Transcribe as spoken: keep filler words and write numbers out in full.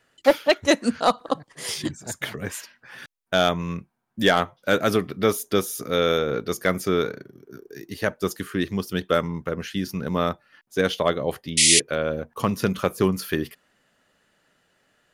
Genau. Jesus Christ. Ähm, ja, also das, das, äh, das Ganze, ich habe das Gefühl, ich musste mich beim, beim Schießen immer sehr stark auf die äh, Konzentrationsfähigkeit